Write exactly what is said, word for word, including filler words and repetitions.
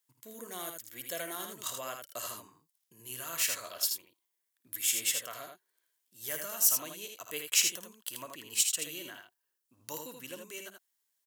पूर्णात् वितरणानुभवात् अहं निराशः अस्मि, विशेषतः यदा समये अपेक्षितं किमपि निश्चयेन बहु विलम्बेन